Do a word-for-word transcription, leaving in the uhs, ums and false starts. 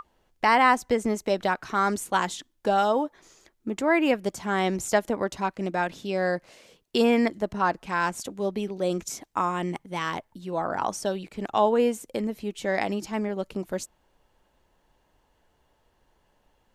badassbusinessbabe.com slash go. Majority of the time, stuff that we're talking about here in the podcast will be linked on that U R L. So you can always, in the future, anytime you're looking for